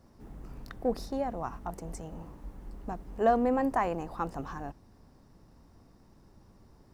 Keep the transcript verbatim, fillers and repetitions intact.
กูเครียดว่ะเอาจริงๆแบบเริ่มไม่มั่นใจในความสัมพันธ์